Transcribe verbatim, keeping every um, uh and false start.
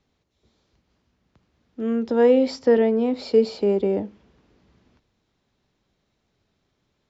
на твоей стороне все серии